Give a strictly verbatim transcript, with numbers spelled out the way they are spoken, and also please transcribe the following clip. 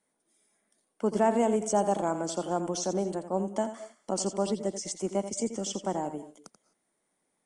Podrà realitzar derrames o reembossaments a compte pel supòsit d'existir dèficit o superàvit.